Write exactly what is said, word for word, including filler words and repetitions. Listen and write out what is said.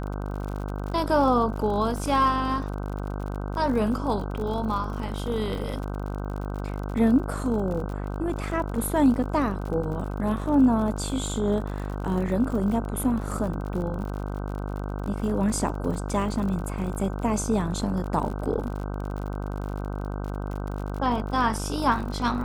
那个国家，它人口多吗？还是人口？因为它不算一个大国，然后呢，其实呃人口应该不算很多。你可以往小国家上面猜，在大西洋上的岛国。在大西洋上，